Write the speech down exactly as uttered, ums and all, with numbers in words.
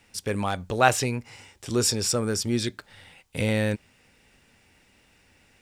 It's been my blessing to listen to some of this music, and